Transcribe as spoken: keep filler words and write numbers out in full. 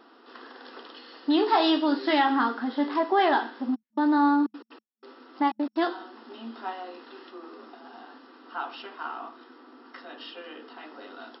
名牌衣服虽然好，可是太贵了，怎么说呢？来，就名牌衣服呃好是好，可是太贵了。